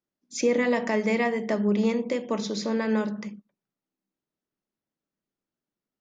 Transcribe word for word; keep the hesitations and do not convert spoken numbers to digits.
Cierra la caldera de Taburiente por su zona norte.